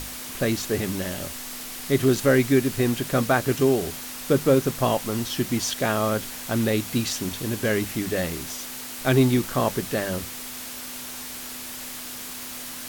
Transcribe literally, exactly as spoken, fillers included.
place for him now. It was very good of him to come back at all, but both apartments should be scoured and made decent in a very few days, and a new carpet down.